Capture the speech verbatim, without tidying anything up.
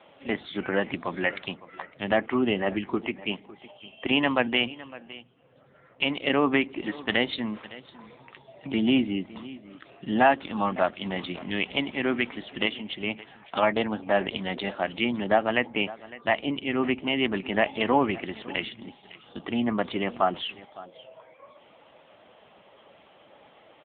List जो रहती populate की दा ट्रू दे दा बिल्कुल ठीक थी। Three number they in aerobic respiration releases large amount of energy. जो इन एरोबिक रिस्पिरेशन चले अगर ढेर मकदार एनर्जी खारिजी नो दा गलत थे, दा इन एरोबिक नहीं दे बल्कि दा एरोबिक रिस्पिरेशन। तो थ्री नंबर चले फॉल्स।